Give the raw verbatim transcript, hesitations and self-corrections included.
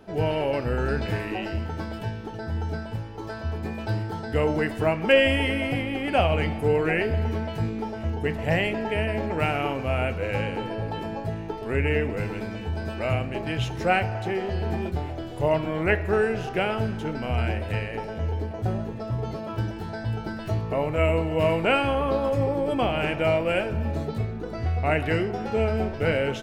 want her name. Go away from me, darling Corey. Quit hanging around my bed. Pretty women round me distracted. Corn liquor's gone to my head. Oh no, oh no, my darling, I'll do the best